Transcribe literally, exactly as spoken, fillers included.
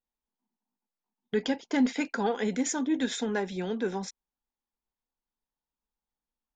Le capitaine Fécamp est descendu de son avion devant